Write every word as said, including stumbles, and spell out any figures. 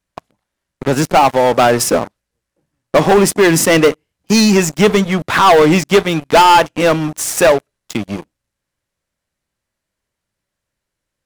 because it's powerful all by itself. The Holy Spirit is saying that he has given you power. He's giving God himself to you.